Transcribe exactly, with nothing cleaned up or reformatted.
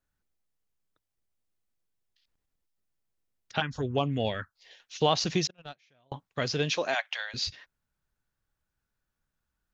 Time for one more. Philosophies in a nutshell, presidential actors.